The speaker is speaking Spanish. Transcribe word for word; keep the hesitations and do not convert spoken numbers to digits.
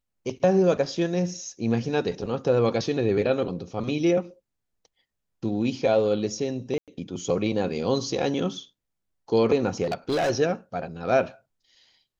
Estás de vacaciones, imagínate esto, ¿no? Estás de vacaciones de verano con tu familia, tu hija adolescente y tu sobrina de once años corren hacia la playa para nadar.